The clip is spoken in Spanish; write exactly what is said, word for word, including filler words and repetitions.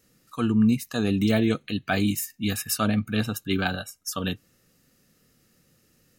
Columnista del diario El País y asesora a empresas privadas sobre